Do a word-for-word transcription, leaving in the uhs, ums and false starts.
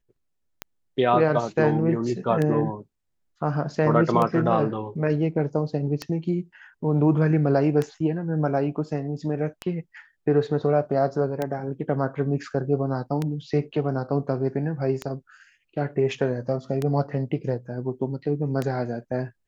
प्याज यार काट लो, सैंडविच, मेयोनीज काट लो, हाँ हाँ थोड़ा सैंडविच में टमाटर फिर ना, डाल दो। मैं ये करता हूँ सैंडविच में कि वो दूध वाली मलाई बचती है ना, मैं मलाई को सैंडविच में रख के फिर उसमें थोड़ा प्याज वगैरह डाल के टमाटर मिक्स करके बनाता हूँ, सेक के बनाता हूँ तवे पे ना भाई साहब। क्या टेस्ट रहता है उसका, एकदम ऑथेंटिक रहता है वो तो, मतलब एकदम मजा आ जाता है।